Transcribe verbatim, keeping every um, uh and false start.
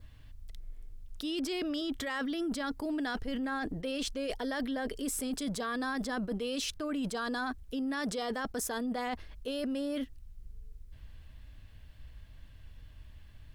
की जे मीं ट्रैवलिंग जां घुम्मना फिरना देश दे अलग अलग हिस्सें च जाना जां बदेश धोड़ी जाना इन्ना जैदा पसंद ऐ एह् मेर